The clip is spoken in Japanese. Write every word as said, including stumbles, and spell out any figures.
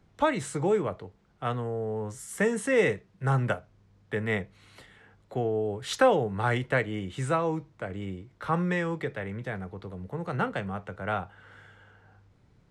ぱりすごいわと。あのー、先生なんだってね、こう、舌を巻いたり、膝を打ったり、感銘を受けたりみたいなことがもうこの間何回もあったから、